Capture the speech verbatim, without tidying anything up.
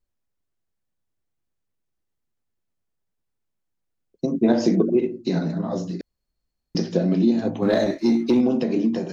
انت نفسك بدأت، يعني انا قصدي انت بتعمليها بناء ايه إيه المنتج اللي انت